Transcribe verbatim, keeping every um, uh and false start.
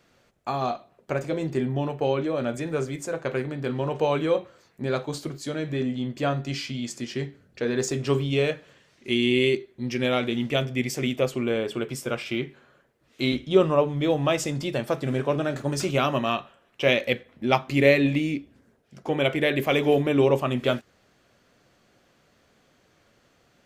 ha praticamente il monopolio, è un'azienda svizzera che ha praticamente il monopolio nella costruzione degli impianti sciistici, cioè delle seggiovie e in generale degli impianti di risalita sulle, sulle piste da sci. E io non l'avevo mai sentita, infatti non mi ricordo neanche come si chiama, ma cioè è la Pirelli, come la Pirelli fa le gomme, loro fanno impianti